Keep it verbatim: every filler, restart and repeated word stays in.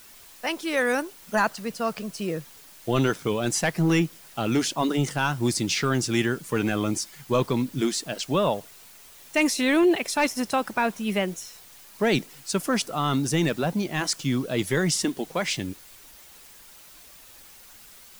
Thank you, Jeroen. Glad to be talking to you. Wonderful. And secondly, uh, Loes Andringa, who is insurance leader for the Netherlands. Welcome, Loes, as well. Thanks, Jeroen. Excited to talk about the event. Great. So first, um, Zeynep, let me ask you a very simple question.